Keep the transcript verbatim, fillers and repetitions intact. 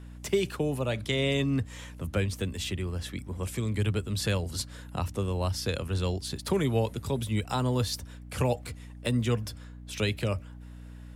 take over again. They've bounced into Sheffield this week. Well, they're feeling good about themselves after the last set of results. It's Tony Watt, the club's new analyst. Croc injured, striker